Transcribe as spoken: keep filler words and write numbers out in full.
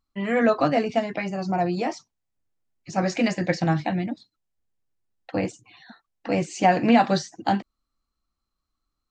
¿El Enano Loco de Alicia en el País de las Maravillas? ¿Sabes quién es el personaje al menos? Pues, pues si al- mira, pues antes